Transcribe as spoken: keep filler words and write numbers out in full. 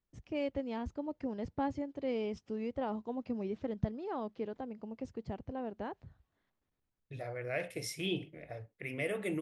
Es que tenías como que un espacio entre estudio y trabajo como que muy diferente al mío. Quiero también como que escucharte la verdad. La verdad es que sí. Eh, Primero que